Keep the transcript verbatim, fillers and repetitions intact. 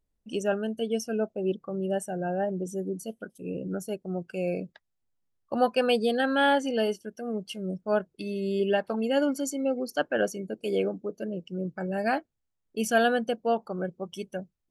Y usualmente yo suelo pedir comida salada en vez de dulce porque, no sé, como que como que me llena más y la disfruto mucho mejor. Y la comida dulce sí me gusta, pero siento que llega un punto en el que me empalaga y solamente puedo comer poquito.